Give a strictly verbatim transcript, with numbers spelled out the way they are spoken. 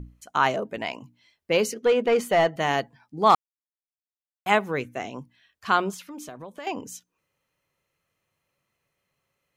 eye-opening. Basically, they said that love, everything, comes from several things.